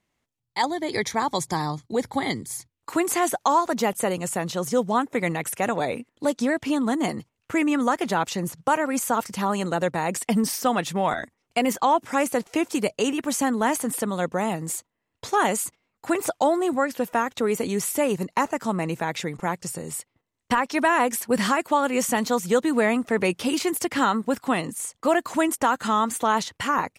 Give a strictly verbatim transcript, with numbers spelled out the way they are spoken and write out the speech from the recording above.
Elevate your travel style with Quince. Quince has all the jet-setting essentials you'll want for your next getaway, like European linen, premium luggage options, buttery soft Italian leather bags, and so much more. And is all priced at fifty to eighty percent less than similar brands. Plus, Quince only works with factories that use safe and ethical manufacturing practices. Pack your bags with high-quality essentials you'll be wearing for vacations to come with Quince. Go to quince.com slash pack